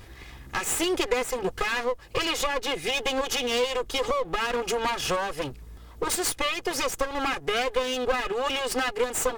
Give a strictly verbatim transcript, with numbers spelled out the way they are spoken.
Assim que descem do carro, eles já dividem o dinheiro que roubaram de uma jovem. Os suspeitos estão numa adega em Guarulhos, na Grande São